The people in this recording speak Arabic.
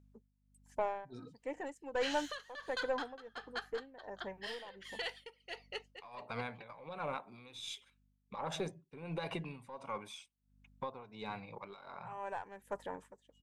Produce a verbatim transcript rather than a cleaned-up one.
فعشان كده كان اسمه دايما فاكره كده وهما بينتقدوا الفيلم آه، تيمور والعريسه. اه تمام تمام. عموما انا مش معرفش الترند ده، اكيد من فتره، مش الفتره دي يعني، ولا اه لا، من فتره من فتره.